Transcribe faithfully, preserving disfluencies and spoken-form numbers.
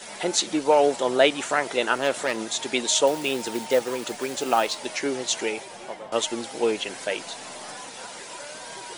Hence it devolved on Lady Franklin and her friends to be the sole means of endeavouring to bring to light the true history of her husband's voyage and fate.